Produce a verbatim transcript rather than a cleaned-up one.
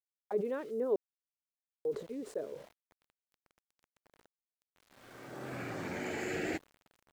I do not know how to do so.